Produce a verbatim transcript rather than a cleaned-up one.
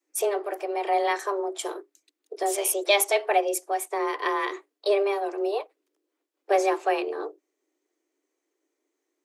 sino porque me relaja mucho. Entonces, si ya estoy predispuesta a irme a dormir, pues ya fue, ¿no?